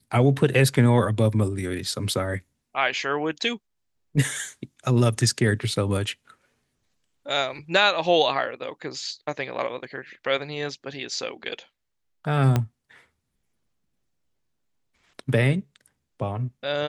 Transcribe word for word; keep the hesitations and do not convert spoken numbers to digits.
I will put Escanor above Meliodas. I'm sorry. I sure would too. I love this character so much. Um, not a whole lot higher though, because I think a lot of other characters are better than he is, but he is so good. Uh, Bane, Bon. Uh,